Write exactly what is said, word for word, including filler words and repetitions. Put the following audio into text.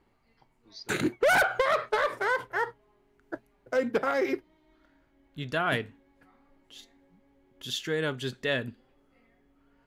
I died. You died. Just, just straight up, just dead.